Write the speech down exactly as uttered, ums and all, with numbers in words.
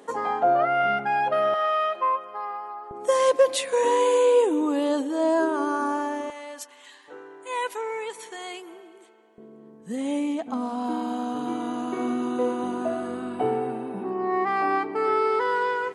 They betray with their eyes everything they are.